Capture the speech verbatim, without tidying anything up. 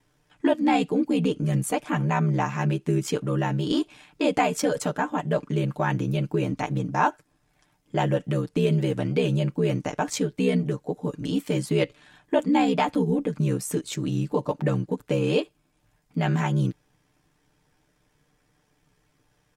Luật này cũng quy định ngân sách hàng năm là hai mươi tư triệu đô la Mỹ để tài trợ cho các hoạt động liên quan đến nhân quyền tại miền Bắc. Là luật đầu tiên về vấn đề nhân quyền tại Bắc Triều Tiên được Quốc hội Mỹ phê duyệt, luật này đã thu hút được nhiều sự chú ý của cộng đồng quốc tế. Năm hai nghìn